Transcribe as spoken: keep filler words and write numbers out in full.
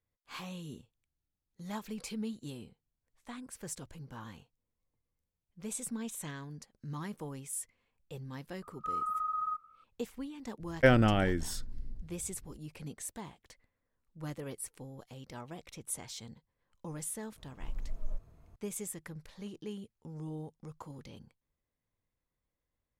Hey, lovely to meet you. Thanks for stopping by. This is my sound, my voice, in my vocal booth. If we end up working together, this is what you can expect, whether it's for a directed session or a self-direct. This is a completely raw recording.